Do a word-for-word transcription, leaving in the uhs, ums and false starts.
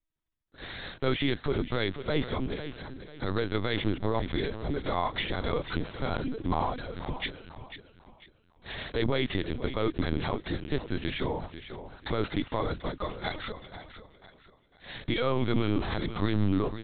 Though she had put a brave face on this, her reservations were obvious, and the dark shadow of concern marred her future. They waited as the boatmen helped his sisters ashore, closely followed by Gospatrol. The older man had a grim look